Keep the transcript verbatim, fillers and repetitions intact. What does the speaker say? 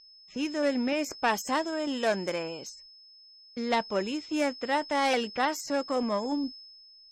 el mes pasado en Londres. La policía trata el caso como un